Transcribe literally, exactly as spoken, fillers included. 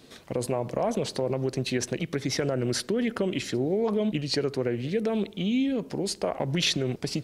разнообразно, что она будет интересна и профессиональным историкам, и филологам, и литературоведам, и просто обычным посетителям